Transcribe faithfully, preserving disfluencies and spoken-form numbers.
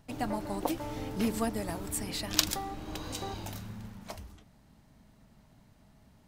Dans mon comté, les voix de la Haute-Saint-Charles.